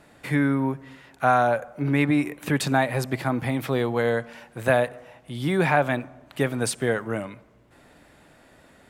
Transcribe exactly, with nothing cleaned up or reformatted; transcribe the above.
who uh, maybe through tonight has become painfully aware that you haven't given the Spirit room.